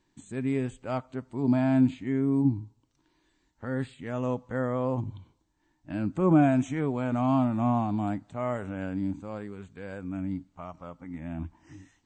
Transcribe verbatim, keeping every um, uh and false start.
Sidious Doctor Fu Manchu, Hirsch Yellow Peril, and Fu Manchu went on and on like Tarzan. You thought he was dead, and then he'd pop up again.